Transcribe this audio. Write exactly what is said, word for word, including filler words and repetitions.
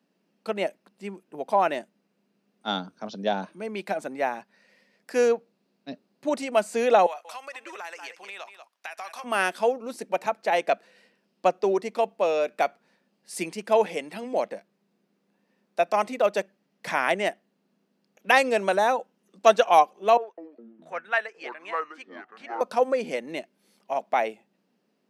ก็เนี่ยที่หัวข้อเนี่ยอ่าคำสัญญาไม่มีคำสัญญาคือผู้ที่มาซื้อเราเขาไม่ได้ดูรายละเอียดพวกนี้หรอกแต่ตอนเข้ามาเขารู้สึกประทับใจกับประตูที่เขาเปิดกับสิ่งที่เขาเห็นทั้งหมดอ่ะแต่ตอนที่เราจะขายเนี่ยได้เงินมาแล้วตอนจะออกเราขนรายละเอียดอย่างเงี้ยที่คิดว่าเขาไม่เห็นเนี่ยออกไป